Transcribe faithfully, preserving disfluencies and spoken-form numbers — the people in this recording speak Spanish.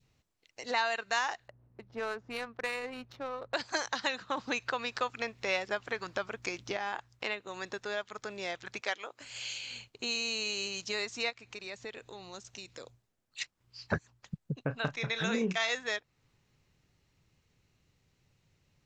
La verdad, yo siempre he dicho algo muy cómico frente a esa pregunta porque ya en algún momento tuve la oportunidad de platicarlo y yo decía que quería ser un mosquito. No tiene lógica de ser.